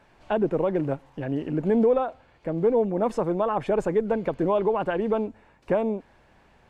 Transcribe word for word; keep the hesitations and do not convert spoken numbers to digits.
ادت الراجل ده. يعني الاثنين دول كان بينهم منافسه في الملعب شرسه جدا. كابتن وائل جمعه تقريبا كان